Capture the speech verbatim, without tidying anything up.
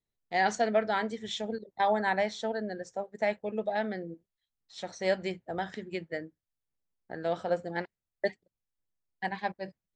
يعني اصلا برضو عندي في الشغل بيهون عليا الشغل ان الاستاف بتاعي كله بقى من الشخصيات دي، دمها خفيف جدا. اللي هو خلاص ده انا حبيت، انا حبيت.